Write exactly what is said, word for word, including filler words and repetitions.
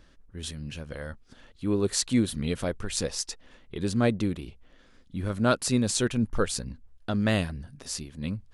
resumed Javert. "You will excuse me if I persist. It is my duty. You have not seen a certain person, a man, this evening?"